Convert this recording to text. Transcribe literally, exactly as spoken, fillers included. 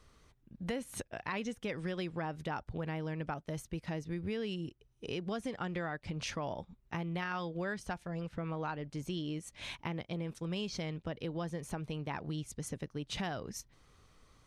This, I just get really revved up when I learn about this because we really, it wasn't under our control. And now we're suffering from a lot of disease and, and inflammation, but it wasn't something that we specifically chose.